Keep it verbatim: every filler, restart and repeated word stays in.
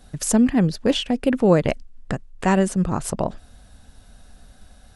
I've sometimes wished I could avoid it, but that is impossible.